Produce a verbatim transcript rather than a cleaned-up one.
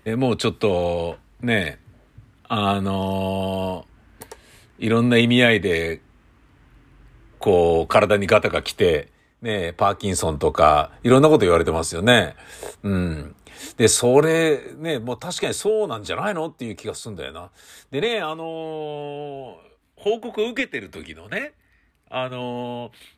えもうちょっとね、あのー、いろんな意味合いでこう体にガタが来てね、パーキンソンとかいろんなこと言われてますよね。うん。で、それね、もう確かにそうなんじゃないのっていう気がするんだよな。でね、あのー、報告を受けてる時のね、あの